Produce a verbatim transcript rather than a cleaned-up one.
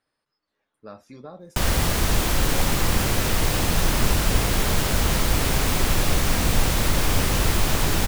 La ciudad está...